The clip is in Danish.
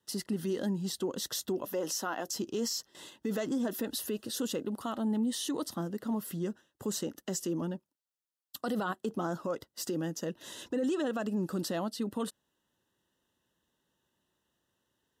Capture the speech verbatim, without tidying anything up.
faktisk leveret en historisk stor valgsejr til S. Ved valget i halvfems fik Socialdemokraterne nemlig syvogtredive komma fire procent af stemmerne. Og det var et meget højt stemmeantal. Men alligevel var det den konservative Poul